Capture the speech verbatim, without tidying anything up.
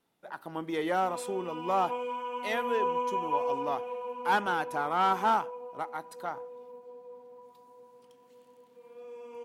Akamwambia, ya Rasulullah, ewe mtume wa Allah, ama taraha ra'atka,